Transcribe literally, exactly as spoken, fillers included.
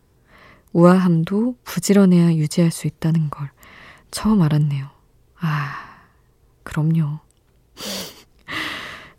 우아함도 부지런해야 유지할 수 있다는 걸 처음 알았네요. 아, 그럼요.